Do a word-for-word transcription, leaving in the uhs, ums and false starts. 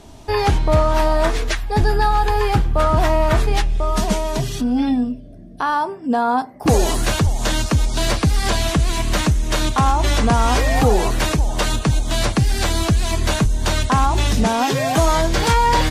Mm, I'm not cool. I'm not cool. I'm not fun.